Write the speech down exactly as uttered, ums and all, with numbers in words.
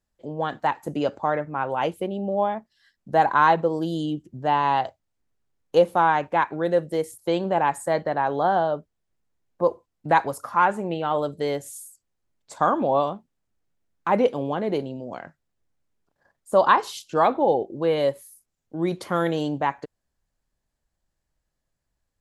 want that to be a part of my life anymore. That I believed that if I got rid of this thing that I said that I love, but that was causing me all of this turmoil, I didn't want it anymore. So I struggled with returning back to